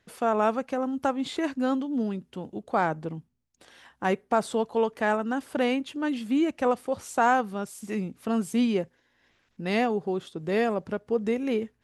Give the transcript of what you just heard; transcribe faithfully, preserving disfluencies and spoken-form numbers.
falava que ela não estava enxergando muito o quadro. Aí passou a colocar ela na frente, mas via que ela forçava, assim, franzia, né, o rosto dela para poder ler.